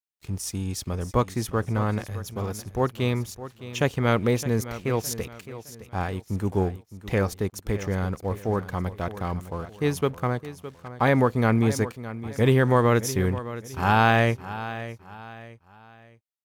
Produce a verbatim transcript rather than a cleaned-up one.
You can see some other books he's working on, as well as some board games. Check him out. Mason is Tailstake. Uh, you can Google Tailstake's Patreon or forward comic dot com for his webcomic. I am working on music. You're going to hear more about it soon. Bye.